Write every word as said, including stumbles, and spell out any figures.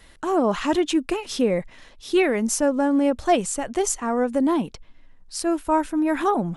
"Oh, how did you get here? Here in so lonely a place at this hour of the night, so far from your home?"